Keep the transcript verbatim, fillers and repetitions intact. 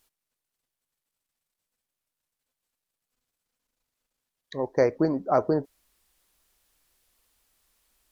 Ok, quindi, ah, quindi